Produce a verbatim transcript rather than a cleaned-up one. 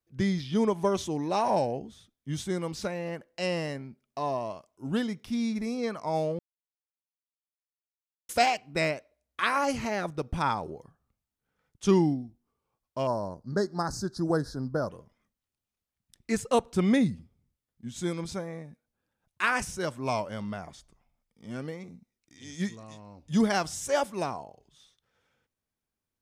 these universal laws, you see what I'm saying, and uh, really keyed in on the fact that I have the power to uh, make my situation better. It's up to me. You see what I'm saying? I self-law am master. You know what I mean? You, you have self-laws.